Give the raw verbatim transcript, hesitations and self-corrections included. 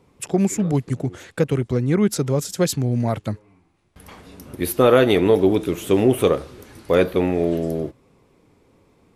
субботнику, который планируется двадцать восьмого марта. Весна ранее, много вытащится мусора, поэтому